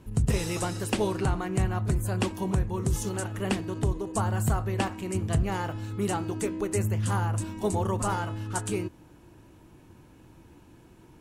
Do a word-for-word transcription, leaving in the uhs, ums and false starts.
Te levantas por la mañana pensando cómo evolucionar, craneando todo para saber a quién engañar, mirando qué puedes dejar, cómo robar, a quién